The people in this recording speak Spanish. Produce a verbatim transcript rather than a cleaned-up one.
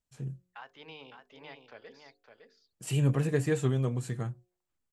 Sí. Ah, ¿tiene, ¿tiene actuales? ¿Tiene actuales? Sí, me parece que sigue subiendo música.